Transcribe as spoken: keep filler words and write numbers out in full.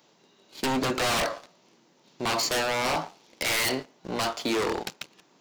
Hildegard, Marcella, and Matteo.